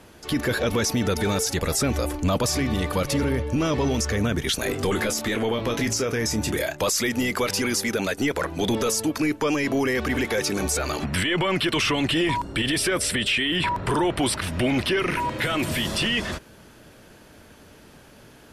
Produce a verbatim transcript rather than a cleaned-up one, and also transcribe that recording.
В скидках от восьми до двенадцати процентов на последние квартиры на Оболонской набережной. Только с первого по тридцатое сентября. Последние квартиры с видом на Днепр будут доступны по наиболее привлекательным ценам. Две банки тушенки, пятьдесят свечей, пропуск в бункер, конфетти...